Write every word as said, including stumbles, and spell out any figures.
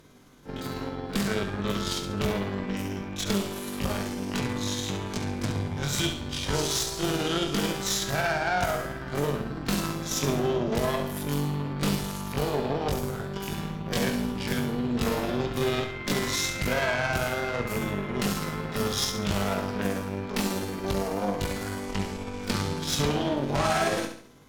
And there's no need to fight this. Is it just that it's happened so often before? And you know that this battle does not end the war. So why